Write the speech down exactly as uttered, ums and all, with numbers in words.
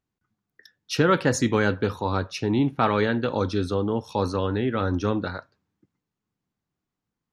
چرا کسی باید بخواهد چنین فرآیند عاجزانه و خازانهای را انجام دهد؟